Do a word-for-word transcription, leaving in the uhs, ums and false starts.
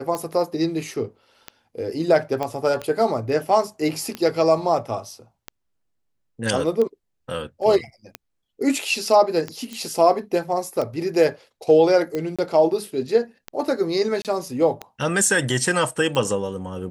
defans hatası dediğim de şu. E, İlla ki defans hata yapacak ama defans eksik yakalanma hatası. Evet. Anladın mı? Evet. O yani. Üç kişi sabit, iki kişi sabit defansta, biri de kovalayarak önünde kaldığı sürece o takım yenilme şansı yok. Ha mesela geçen haftayı baz alalım abi.